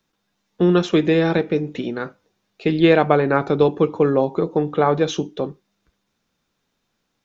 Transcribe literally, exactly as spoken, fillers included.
Una sua idea repentina, che gli era balenata dopo il colloquio con Claudia Sutton.